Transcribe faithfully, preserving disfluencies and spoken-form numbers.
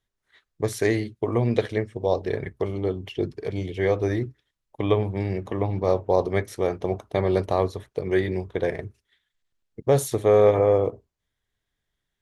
بس ايه كلهم داخلين في بعض يعني، كل الر- الرياضة دي كلهم كلهم بقى في بعض ميكس بقى، انت ممكن تعمل اللي انت عاوزه في التمرين وكده يعني. بس ف